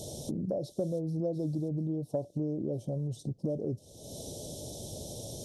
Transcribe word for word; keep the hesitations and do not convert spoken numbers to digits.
Başka mevzular da girebiliyor, farklı yaşanmışlıklar et.